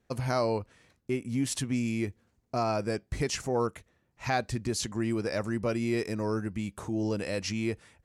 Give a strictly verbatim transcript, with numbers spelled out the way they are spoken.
of how it used to be uh, that Pitchfork had to disagree with everybody in order to be cool and edgy.